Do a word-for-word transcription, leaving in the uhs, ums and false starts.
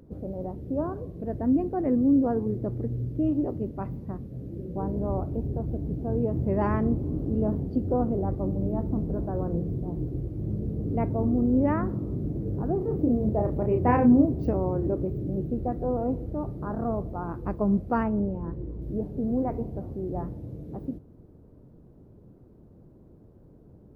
generación, pero también con el mundo adulto, porque ¿qué es lo que pasa cuando estos episodios se dan y los chicos de la comunidad son protagonistas? La comunidad, a veces sin interpretar mucho lo que significa todo esto, arropa, acompaña y estimula que esto siga. Así